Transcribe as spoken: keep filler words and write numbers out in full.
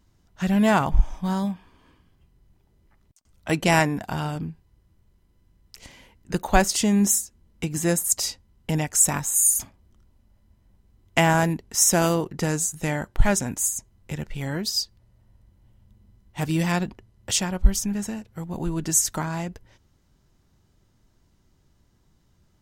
I don't know. Well, again, um, the questions exist in excess, and so does their presence, it appears. Have you had a shadow person visit, or what we would describe